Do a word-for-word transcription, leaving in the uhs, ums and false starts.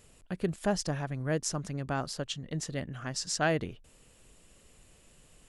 I confess to having read something about such an incident in high society.